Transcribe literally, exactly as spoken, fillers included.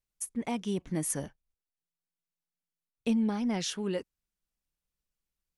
Ergebnisse. In meiner Schule